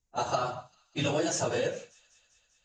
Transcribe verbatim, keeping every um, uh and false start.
Ajá. Y lo voy a saber.